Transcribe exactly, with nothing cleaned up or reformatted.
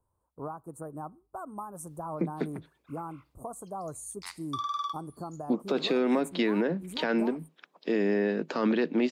Rockets right now about minus a dollar ninety. Jan plus a dollar sixty on the comeback. Mutlu'a çağırmak yerine kendim e, tamir etmeyi